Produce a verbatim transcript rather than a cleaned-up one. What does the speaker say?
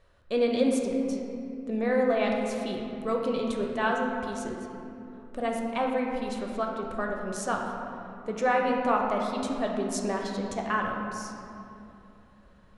In an instant, the mirror lay at his feet, broken into a thousand pieces. But as every piece reflected part of himself, the dragon thought that he too had been smashed into atoms.